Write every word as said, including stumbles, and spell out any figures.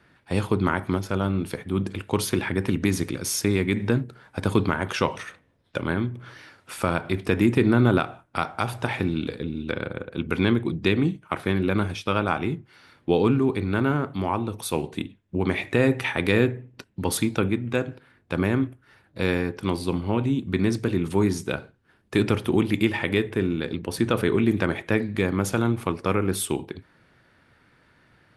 هياخد معاك مثلا في حدود الكورس الحاجات البيزك الأساسية جدا، هتاخد معاك شهر. تمام. فابتديت ان انا لا أ- افتح ال ال البرنامج قدامي حرفيا اللي انا هشتغل عليه، واقول له ان انا معلق صوتي ومحتاج حاجات بسيطة جدا. تمام. آه تنظمها لي بالنسبة للفويس ده. تقدر تقول لي ايه الحاجات ال- البسيطة؟ فيقول لي انت محتاج مثلا فلترة للصوت.